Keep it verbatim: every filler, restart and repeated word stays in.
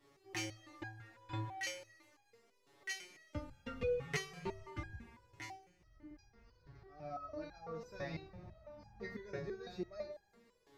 Uh, like I was saying, if you're gonna do this, you might